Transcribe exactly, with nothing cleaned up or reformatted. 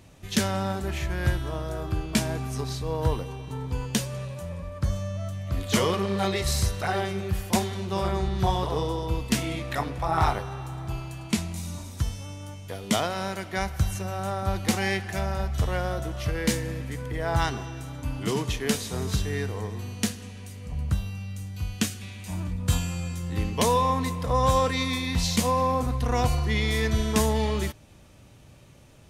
Già nasceva mezzo sole, il giornalista in fondo è un modo di campare, e alla ragazza greca traducevi piano, luci e San Siro. Gli imbonitori sono troppi e non li